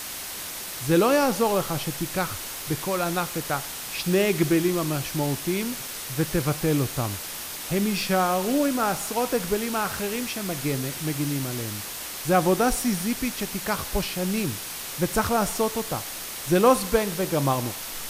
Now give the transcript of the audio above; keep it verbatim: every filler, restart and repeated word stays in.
זה לא יעזור לך שתיקח בכל ענף את השני הגבלים המשמעותיים ותבטל אותם. הם יישארו עם העשרות הגבלים האחרים שמגינים עליהם. זה עבודה סיזיפית שתיקח פה שנים, וצריך לעשות אותה. זה לא זבנג וגמרנו.